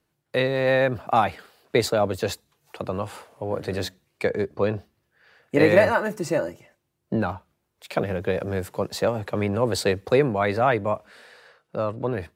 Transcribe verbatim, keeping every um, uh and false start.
Um, aye, basically I was just had enough. I wanted to just get out playing. You regret um, that move to Celtic? No, just can't regret a move going to Celtic. I mean, obviously playing wise, aye, but they're one of